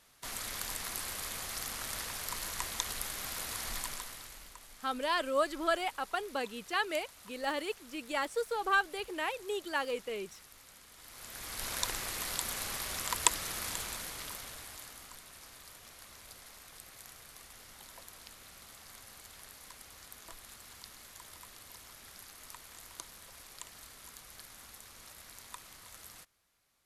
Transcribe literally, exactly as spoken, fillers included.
हमरा रोज भोरे अपन बगीचामे गिलहरिक जिज्ञासु स्वभाव देखनाइ नीक लगैत अछि।